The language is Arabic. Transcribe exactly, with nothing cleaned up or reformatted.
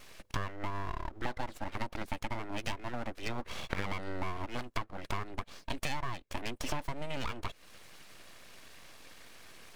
بتاع البلوجرز والحاجات اللي زي كده لما يجي يعملوا ريفيو على المنتج والكلام ده. انت ايه رايك؟ يعني انت شايفه مين اللي انجح؟